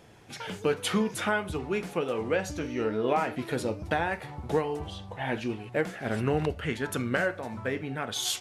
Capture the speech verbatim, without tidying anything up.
but two times a week for the rest of your life, because a back grows gradually at a normal pace. It's a marathon, baby, not a sprint.